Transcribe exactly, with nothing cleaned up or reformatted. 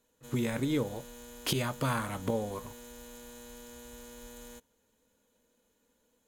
wiye aryo ki apar aboro.